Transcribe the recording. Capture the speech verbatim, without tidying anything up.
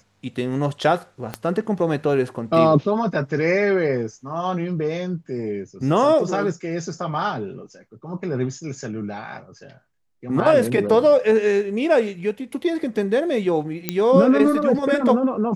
y tiene unos chats bastante comprometedores No, contigo. ¿cómo te atreves? No, no inventes. O sea, sa- tú No, sabes que eso está mal. O sea, ¿cómo que le revisas el celular? O sea, qué no, mal, es ¿eh? que De verdad. todo, eh, eh, mira, yo, ti- tú tienes que entenderme, yo, yo, No, no, no, este, no, de no, un espera, no, momento, no, no,